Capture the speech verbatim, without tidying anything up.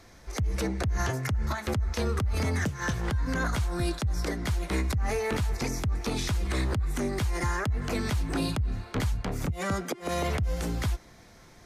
Take it back, cut my fucking brain in half. I'm not only just a kid, tired of this fucking shit. Nothing that I write can make me feel good.